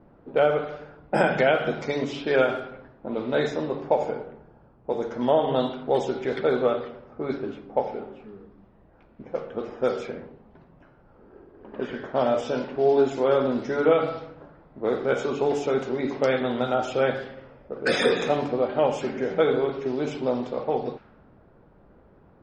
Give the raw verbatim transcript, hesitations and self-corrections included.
David, Gad the king's seer, and of Nathan the prophet, for the commandment was of Jehovah through his prophets. Chapter thirteen. Hezekiah sent to all Israel and Judah, wrote letters also to Ephraim and Manasseh, that they should come to the house of Jehovah at Jerusalem to hold the